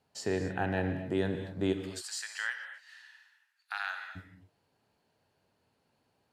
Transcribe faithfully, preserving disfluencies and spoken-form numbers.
sin, and then the the imposter syndrome. Um,